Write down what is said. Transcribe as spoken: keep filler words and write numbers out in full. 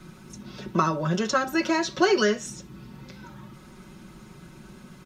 my one hundred Times the Cash playlist.